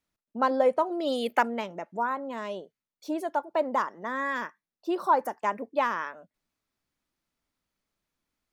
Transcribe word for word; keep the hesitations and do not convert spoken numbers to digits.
มันเลยต้องมีตำแหน่งแบบว่านไงที่จะต้องเป็นด่านหน้าที่คอยจัดการทุกอย่าง